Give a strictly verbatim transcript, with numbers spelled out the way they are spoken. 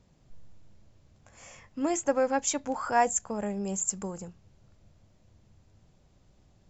мы с тобой вообще бухать скоро вместе будем